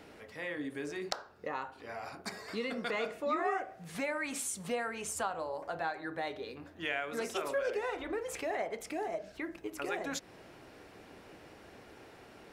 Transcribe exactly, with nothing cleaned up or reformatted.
Like, hey, are you busy? Yeah. Yeah. You didn't beg for you it? You were very, very subtle about your begging. Yeah, it was You're a like, subtle it's really beg. good. Your movie's good. It's good. You're, it's I was good. Like, there's